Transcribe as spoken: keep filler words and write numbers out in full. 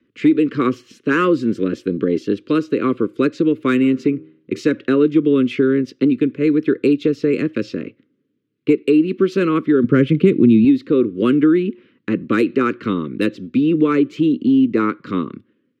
Treatment costs thousands less than braces, plus they offer flexible financing, accept eligible insurance, and you can pay with your H S A F S A. Get eighty percent off your impression kit when you use code WONDERY at byte dot com. That's B Y T E dot com.